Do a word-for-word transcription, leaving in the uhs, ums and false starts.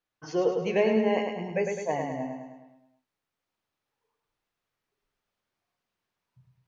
Divenne un best seller.